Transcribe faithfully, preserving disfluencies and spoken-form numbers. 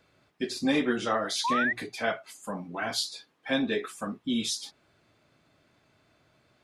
Its neighbours are Sancaktepe from west, Pendik from east.